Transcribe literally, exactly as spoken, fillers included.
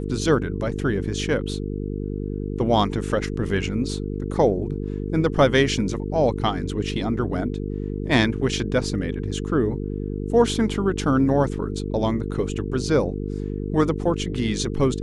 deserted by three of his ships. The want of fresh provisions, the cold, and the privations of all kinds which he underwent, and which had decimated his crew, forced him to return northwards along the coast of Brazil, where the Portuguese opposed